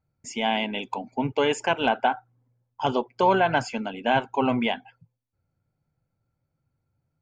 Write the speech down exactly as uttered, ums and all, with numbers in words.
en el conjunto escarlata, adoptó la nacionalidad colombiana.